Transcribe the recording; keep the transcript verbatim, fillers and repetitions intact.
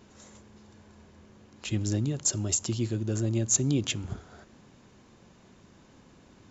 Чем заняться мастики, когда заняться нечем?